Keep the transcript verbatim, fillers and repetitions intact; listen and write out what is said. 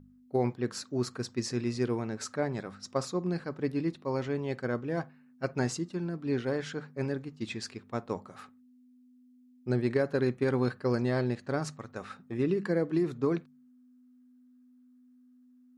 Комплекс узкоспециализированных сканеров, способных определить положение корабля относительно ближайших энергетических потоков. Навигаторы первых колониальных транспортов вели корабли вдоль